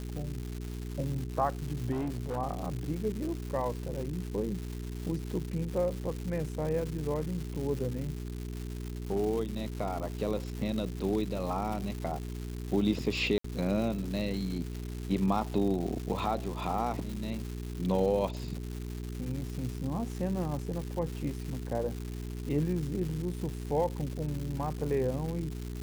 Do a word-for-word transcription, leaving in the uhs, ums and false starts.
com, com um taco de beisebol. A, a briga virou caos, cara. Aí foi o estupim pra, pra começar aí a desordem toda, né? Foi, né, cara? Aquela cena doida lá, né, cara? Polícia chegando, né? E, e mata o, o Rádio Harley, né? Nossa. Sim, sim, sim. Uma cena, uma cena fortíssima, cara. Eles, eles o sufocam com um mata-leão e,